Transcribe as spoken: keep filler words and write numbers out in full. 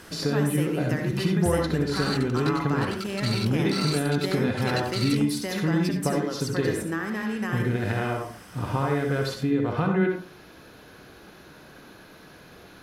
send you, a, the keyboard's going to send you a MIDI command. And the MIDI command is going to have these three bytes of data. You're going to have a high M F speed of one hundred,